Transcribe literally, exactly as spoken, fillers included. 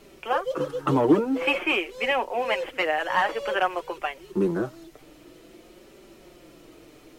Amb algun? Sí, sí, vine un moment, espera, ara s'hi posarà amb el company. Vinga.